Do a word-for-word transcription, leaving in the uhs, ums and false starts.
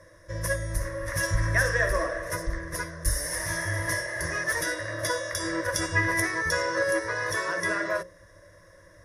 Quero ver agora. As águas